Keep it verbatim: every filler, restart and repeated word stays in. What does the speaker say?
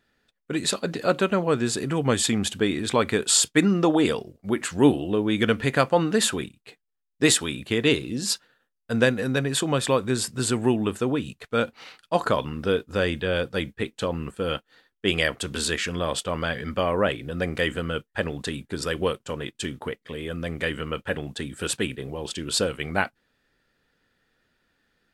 But it's, I, I don't know why there's, it almost seems to be, it's like a spin the wheel. Which rule are we going to pick up on this week? This week it is, and then and then it's almost like there's there's a rule of the week. But Ocon that they'd uh, they'd picked on for being out of position last time out in Bahrain, and then gave him a penalty because they worked on it too quickly, and then gave him a penalty for speeding whilst he was serving that.